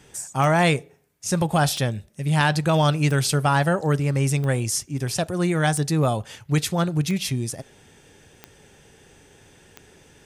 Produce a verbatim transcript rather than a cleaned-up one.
All right. Simple question. If you had to go on either Survivor or The Amazing Race, either separately or as a duo, which one would you choose?